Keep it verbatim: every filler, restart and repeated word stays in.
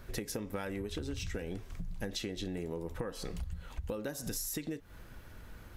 take some value, which is a string, and change the name of a person. Well, that's the signature